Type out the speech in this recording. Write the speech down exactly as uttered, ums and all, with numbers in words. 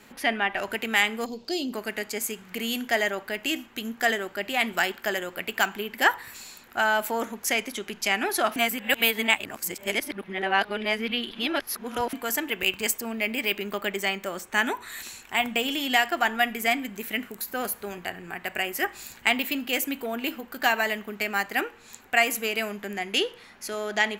Hooks అన్నమాట. ఒకటి mango hook, ఇంకొకటి వచ్చేసి గ్రీన్ కలర్ ఒకటి, పింక్ కలర్ ఒకటి అండ్ వైట్ కలర్ ఒకటి, కంప్లీట్గా ఫోర్ హుక్స్ అయితే చూపించాను. సో కోసం రిపీట్ చేస్తూ ఉండండి. రేపు ఇంకొక డిజైన్తో వస్తాను అండ్ డైలీ ఇలాగ one one design with different హుక్స్తో వస్తూ ఉంటాను అనమాట price. And if in case మీకు ఓన్లీ హుక్ కావాలనుకుంటే మాత్రం ప్రైస్ వేరే ఉంటుందండి. సో దాని